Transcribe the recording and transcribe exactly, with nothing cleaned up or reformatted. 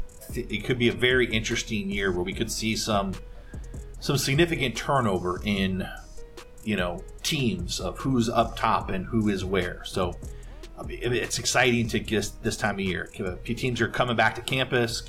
it could be a very interesting year where we could see some some significant turnover in, you know, teams of who's up top and who is where. So I mean, it's exciting to get this time of year. Teams are coming back to campus.